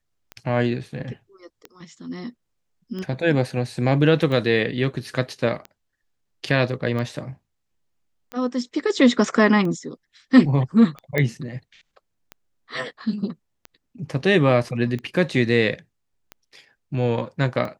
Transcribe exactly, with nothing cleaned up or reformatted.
ああ、いいですね。結構やってましたね。うん。例えばそのスマブラとかでよく使ってたキャラとかいました？あ、私、ピカチュウしか使えないんですよ。お、かわいいですね。例えばそれでピカチュウでもうなんか